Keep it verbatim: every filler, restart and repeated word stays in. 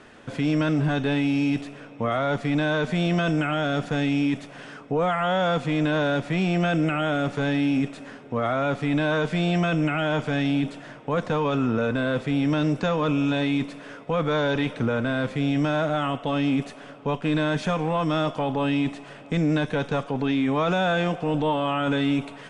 فيمن هديت وعافنا فيمن عافيت وعافنا فيمن عافيت وعافنا فيمن عافيت وتولنا فيمن توليت وبارك لنا فيما أعطيت وقنا شر ما قضيت إنك تقضي ولا يقضى عليك